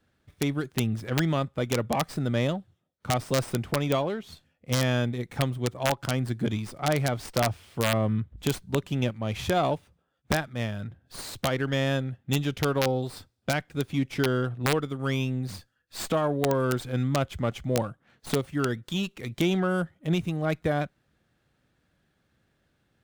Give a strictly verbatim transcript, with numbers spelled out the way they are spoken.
favorite things. Every month I get a box in the mail, costs less than twenty dollars, and it comes with all kinds of goodies. I have stuff from, just looking at my shelf, Batman, Spider-Man, Ninja Turtles, Back to the Future, Lord of the Rings, Star Wars, and much, much more. So if you're a geek, a gamer, anything like that,